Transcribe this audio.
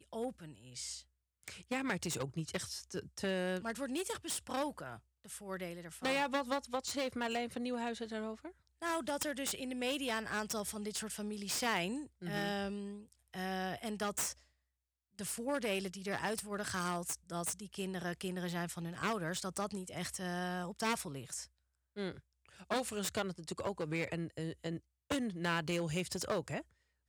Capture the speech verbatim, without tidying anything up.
die open is. Ja, maar het is ook niet echt te... te... Maar het wordt niet echt besproken, de voordelen ervan. Nou ja, wat, wat, wat schreef Marlijn van Nieuwhuizen daarover? Nou, dat er dus in de media een aantal van dit soort families zijn. Mm-hmm. Um, uh, en dat de voordelen die eruit worden gehaald, dat die kinderen kinderen zijn van hun ouders, dat dat niet echt uh, op tafel ligt. Mm. Overigens kan het natuurlijk ook alweer een, een, een, een nadeel heeft het ook, hè?